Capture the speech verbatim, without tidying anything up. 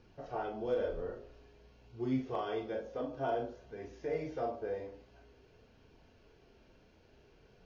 time, whatever, we find that sometimes they say something